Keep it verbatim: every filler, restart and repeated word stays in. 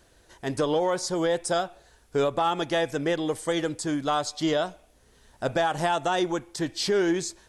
and Dolores Huerta, who Obama gave the Medal of Freedom to last year, about how they were to choose